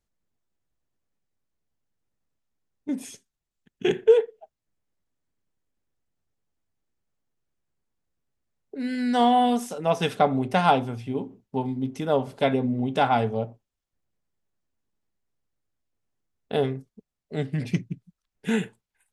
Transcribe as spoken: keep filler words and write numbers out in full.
Nossa, nossa, eu ia ficar muita raiva, viu? Vou mentir, não, eu ficaria muita raiva. É.